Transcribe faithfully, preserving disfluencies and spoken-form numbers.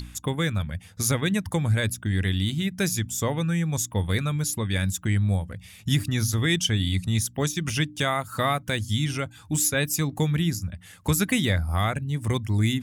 московинами, за винятком грецької релігії та зіпсованої московинами слов'янської мови. Їхні звичаї, їхній спосіб життя, хата, їжа – усе цілком різне. Козаки є гарні, вродливі,